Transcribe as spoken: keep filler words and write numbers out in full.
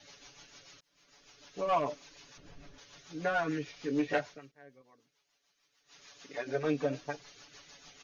Well, no, مش مش أحسن حاجة برضه. يعني زمان كان حق.